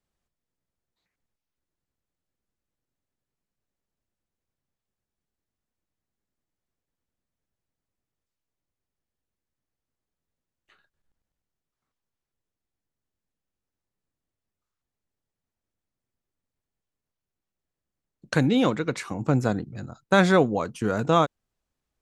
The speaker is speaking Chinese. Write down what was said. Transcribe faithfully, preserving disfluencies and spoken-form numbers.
肯定有这个成分在里面的，但是我觉得